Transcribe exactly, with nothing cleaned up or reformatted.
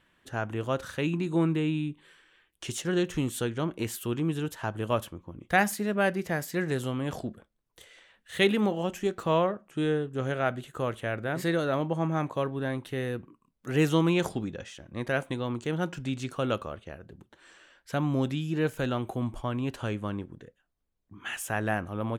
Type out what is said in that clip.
تبلیغات خیلی گنده‌ای که چرا داری تو اینستاگرام استوری میذاری و تبلیغات میکنی. تاثیر بعدی تاثیر رزومه خوبه. خیلی موقعا توی کار، توی جاهای قبلی که کار کردم، سری آدما با هم همکار بودن که رزومه خوبی داشتن. این طرف نگاه میکنه مثلا تو دیجی کالا کار کرده بود، مثلا مدیر فلان کمپانی تایوانی بوده مثلا. حالا ما